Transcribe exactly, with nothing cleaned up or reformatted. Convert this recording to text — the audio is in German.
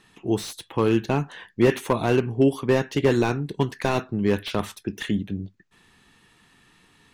Ostpolder wird vor allem hochwertige Land- und Gartenwirtschaft betrieben.